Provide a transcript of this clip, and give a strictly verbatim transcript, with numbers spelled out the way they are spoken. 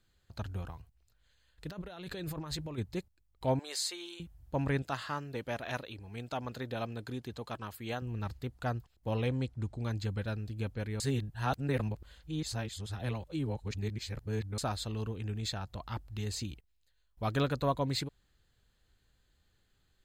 terdorong. Kita beralih ke informasi politik. Komisi Pemerintahan D P R R I meminta Menteri Dalam Negeri Tito Karnavian menertibkan polemik dukungan jabatan tiga periode seluruh Indonesia atau A P D E S I. Wakil Ketua Komisi